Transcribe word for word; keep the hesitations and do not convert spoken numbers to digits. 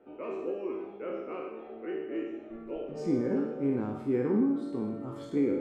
Σήμερα ένα αφιέρωμα στον Αυστρίο.